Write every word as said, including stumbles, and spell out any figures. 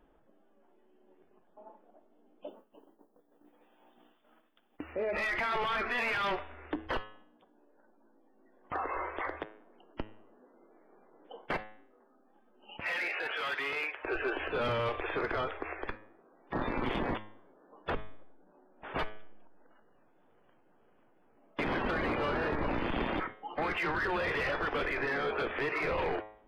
Hey, I got a live video. Eddie six R D, this is uh, Pacificon. Go ahead. Would you relay to everybody there the video